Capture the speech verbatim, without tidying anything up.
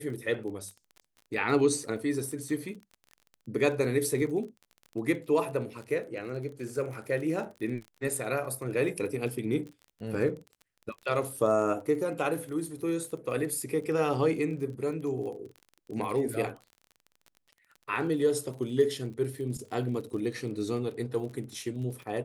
بتحبه مثلا. يعني انا بص، انا في ازازتين صيفي بجد انا نفسي اجيبهم، وجبت واحده محاكاه، يعني انا جبت ازازه محاكاه ليها لان هي سعرها اصلا غالي ثلاثين ألف جنيه، امم فاهم؟ لو تعرف آه، كده كده انت عارف لويس فيتو يا اسطى، بتوع لبس كده كده هاي اند براند و- اكيد ومعروف يعني. اه. عامل يا اسطى كوليكشن بيرفيومز، اجمد كوليكشن ديزاينر انت ممكن تشمه في حياتك.